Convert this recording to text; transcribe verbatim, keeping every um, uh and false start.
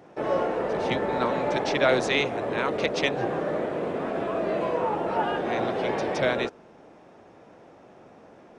To Houghton on to Chidozie, and now Kitchen. And looking to turn his